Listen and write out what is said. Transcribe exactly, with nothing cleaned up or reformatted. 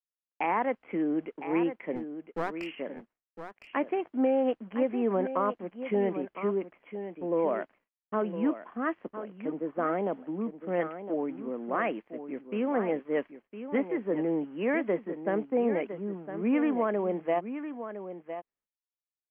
attitude, attitude reconstruction. I think may give you an opportunity to explore how you possibly can design a blueprint for your life. If you're feeling as if this is a new year, this is something that you really want to invest